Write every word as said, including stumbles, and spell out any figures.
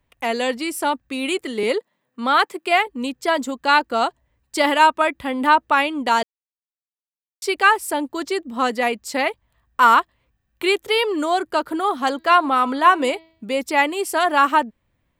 Allergy सँ पीड़ित लेल माथकेँ नीचा झुका कऽ चेहरा पर ठंढा पानि डालि केशिका संकुचित भऽ जाइत छै आ कृत्रिम नोर कखनो हल्का मामलामे बेचैनी सँ राहत।